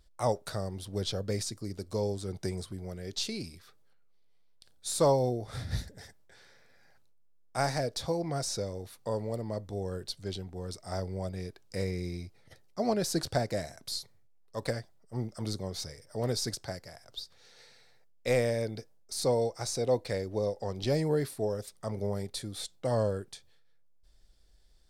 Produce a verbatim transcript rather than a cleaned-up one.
outcomes, which are basically the goals and things we want to achieve. So I had told myself on one of my boards, vision boards, I wanted a, I wanted six pack abs. Okay. I'm, I'm just going to say it. I wanted six pack abs. And so I said, okay, well, on January fourth, I'm going to start